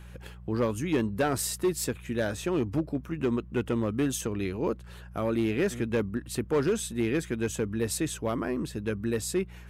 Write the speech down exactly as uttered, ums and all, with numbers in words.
aujourd'hui, il y a une densité de circulation, il y a beaucoup plus de, d'automobiles sur les routes. Alors, les risques de... C'est pas juste des risques de se blesser soi-même, c'est de blesser